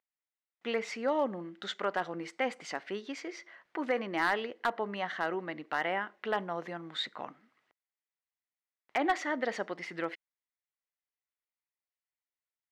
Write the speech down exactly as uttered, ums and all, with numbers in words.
πλαισιώνουν τους πρωταγωνιστές της αφήγησης που δεν είναι άλλοι από μια χαρούμενη παρέα πλανόδιων μουσικών. Ένας άντρας από τη συντροφιά